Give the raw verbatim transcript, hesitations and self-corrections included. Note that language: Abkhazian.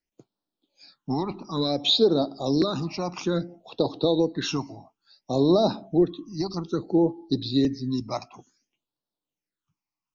Урҭ ауааԥсыра Аллаҳ иҿаԥхьа хәҭа-хәҭалоуп ишыҟоу. Аллаҳ урҭ иҟарҵақәо ибзиаӡаны ибарҭоуп.